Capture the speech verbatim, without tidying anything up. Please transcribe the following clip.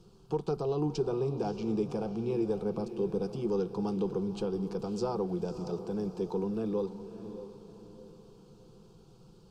Portata alla luce dalle indagini dei carabinieri del reparto operativo del comando provinciale di Catanzaro, guidati dal tenente colonnello